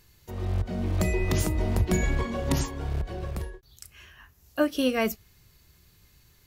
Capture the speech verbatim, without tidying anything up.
Okay guys,